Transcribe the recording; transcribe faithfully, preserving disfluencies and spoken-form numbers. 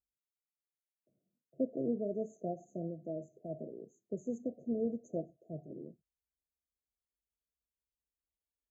Quickly, we'll discuss some of those properties. This is the commutative property.